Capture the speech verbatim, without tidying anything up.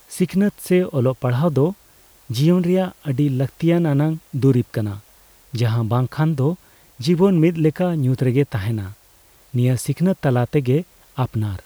ᱥᱤᱠᱷᱱᱟᱹᱛ ᱥᱮ ᱚᱞᱚᱜ ᱯᱟᱲᱦᱟᱣ ᱫᱚ ᱡᱤᱭᱚᱱ ᱨᱮᱭᱟᱜ ᱟᱹᱰᱤ ᱞᱟᱹᱠᱛᱤᱭᱟᱱ ᱟᱱᱟᱜ ᱫᱩᱨᱤᱵᱽ ᱠᱟᱱᱟ ᱡᱟᱦᱟᱸ ᱵᱟᱝ ᱠᱷᱟᱱ ᱫᱚ ᱡᱤᱵᱚᱱ ᱢᱤᱫ ᱞᱮᱠᱟ ᱧᱩᱛ ᱨᱮᱜᱮ ᱛᱟᱦᱮᱱᱟ ᱾ ᱱᱤᱭᱟᱹ ᱥᱤᱠᱷᱱᱟᱹᱛ ᱛᱟᱞᱟ ᱛᱮᱜᱮ ᱟᱯᱱᱟᱨ